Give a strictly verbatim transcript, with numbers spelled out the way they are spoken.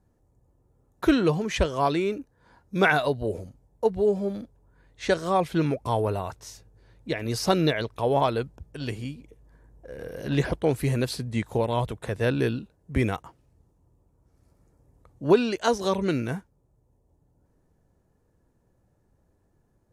كلهم شغالين مع أبوهم. أبوهم شغال في المقاولات، يعني يصنع القوالب اللي هي اللي يحطون فيها نفس الديكورات وكذا للبناء. واللي أصغر منه